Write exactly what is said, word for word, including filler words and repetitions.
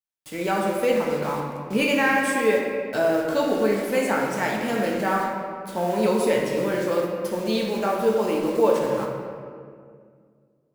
其实要求非常的高。你可以跟大家去呃科普或者是分享一下一篇文章从有选题或者说从第一步到最后的一个过程啊。